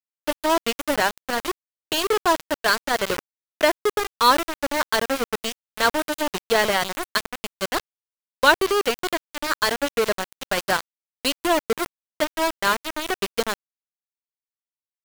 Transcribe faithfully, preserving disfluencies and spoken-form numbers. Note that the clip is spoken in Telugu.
వివిధ రాష్ట్రాలు, కేంద్రపాలిత ప్రాంతాలలో ప్రస్తుతం ఆరు వందల అరవై ఒకటి నవోదయ విద్యాలయాలను అనుమతించగా వాటిలో రెండు లక్షల అరవై వేల మందికి పైగా విద్యార్థులు ఉచితంగా నాణ్యమైన విద్యను